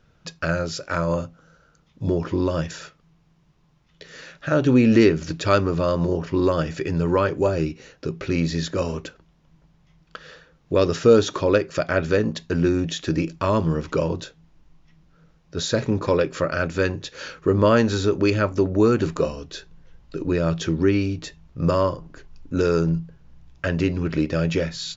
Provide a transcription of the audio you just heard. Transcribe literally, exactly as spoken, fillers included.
as our mortal life. How do we live the time of our mortal life in the right way that pleases God? Well, the first collect for Advent alludes to the armour of God. The second collect for Advent reminds us that we have the Word of God, that we are to read, mark, learn, and inwardly digest.